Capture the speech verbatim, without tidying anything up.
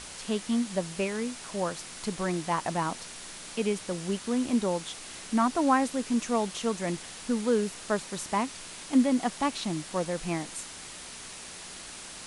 taking the very course to bring that about. It is the weakly indulged, not the wisely controlled children who lose first respect and then affection for their parents.